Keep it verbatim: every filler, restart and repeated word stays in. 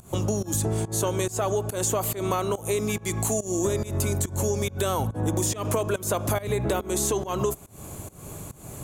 booze. Some mates I open so I feel man no any be cool, anything to cool me down. It was your problems I pile it down me so I know.